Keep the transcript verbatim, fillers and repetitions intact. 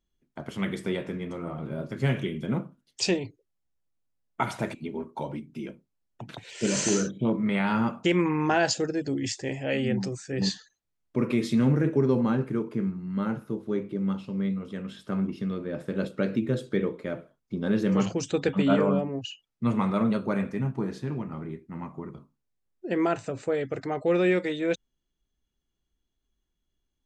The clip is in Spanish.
la persona que está ahí atendiendo la, la atención al cliente, ¿no? Sí. Hasta que llegó el COVID, tío. Pero eso me ha... Qué mala suerte tuviste ahí, entonces. Porque si no me recuerdo mal, creo que en marzo fue que más o menos ya nos estaban diciendo de hacer las prácticas, pero que a finales de marzo... Pues justo te pilló, mandaron, vamos. Nos mandaron ya cuarentena, ¿puede ser? O en abril, no me acuerdo. En marzo fue, porque me acuerdo yo que yo...